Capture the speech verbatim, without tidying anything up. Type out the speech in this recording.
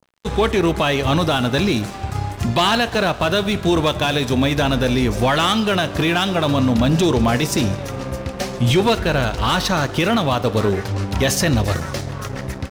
ಕೋಟಿ ರೂಪಾಯಿ ಅನುದಾನದಲ್ಲಿ ಬಾಲಕರ ಪದವಿ ಪೂರ್ವ ಕಾಲೇಜು ಮೈದಾನದಲ್ಲಿ ಒಳಾಂಗಣ ಕ್ರೀಡಾಂಗಣವನ್ನು ಮಂಜೂರು ಮಾಡಿಸಿ ಯುವಕರ ಆಶಾ ಕಿರಣವಾದವರು ಎಸ್ ಎನ್ ಅವರು.